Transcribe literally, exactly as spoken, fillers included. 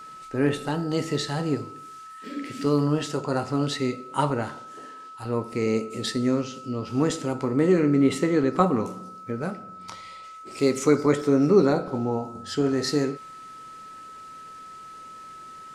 Pero es tan necesario que todo nuestro corazón se abra a lo que el Señor nos muestra por medio del ministerio de Pablo, ¿verdad? Que fue puesto en duda, como suele ser